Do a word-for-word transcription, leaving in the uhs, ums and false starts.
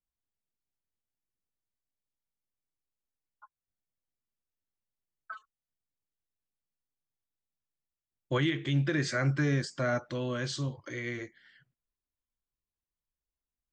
Oye, qué interesante está todo eso. Eh,